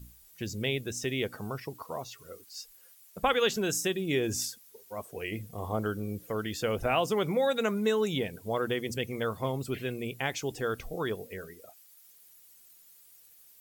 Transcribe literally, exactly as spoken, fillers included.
which has made the city a commercial crossroads. The population of the city is roughly one hundred thirty so thousand, with more than a million Waterdavians making their homes within the actual territorial area.